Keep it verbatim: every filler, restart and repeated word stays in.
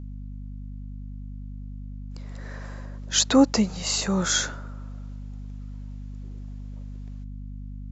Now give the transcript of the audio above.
что ты несешь